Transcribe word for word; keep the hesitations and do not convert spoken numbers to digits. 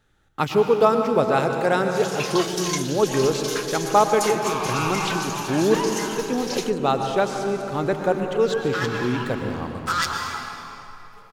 اشوکوتان چھُ وضاحت کران زِ اشوک سٕنٛز موج ٲس چمپا پٮ۪ٹھ أکِس برہمن سٕنٛز کوٗر تہٕ تِہنٛد أکِس بادشاہس سۭتۍ خانٛدر کرنٕچ ٲس پیشن گویی کرنہٕ آمٕژ۔